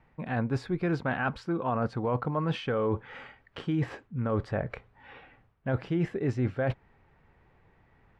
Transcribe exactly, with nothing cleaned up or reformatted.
And this week it is my absolute honor to welcome on the show Keith Notek. Now, Keith is a veteran